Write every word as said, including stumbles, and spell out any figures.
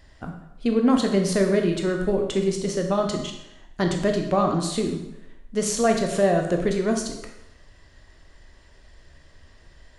He would not have been so ready to report to his disadvantage, and to Betty Barnes too, this slight affair of the pretty rustic.